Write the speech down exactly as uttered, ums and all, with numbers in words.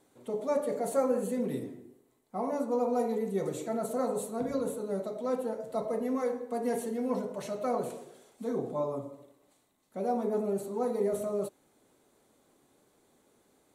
то платье касалось земли. А у нас была в лагере девочка, она сразу становилась, она это платье, так поднимает, подняться не может, пошаталась, да и упала. Когда мы вернулись в лагерь, я осталась